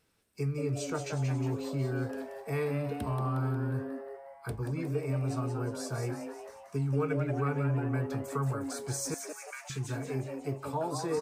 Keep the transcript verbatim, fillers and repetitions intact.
in the instruction manual here and on, I believe, the Amazon website, that you want to be running Momentum firmware. It specifically mentions that. It, it calls it